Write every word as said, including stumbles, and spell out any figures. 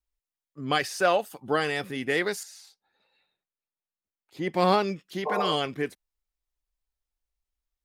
myself, Brian Anthony Davis. Keep on keeping on, Pittsburgh.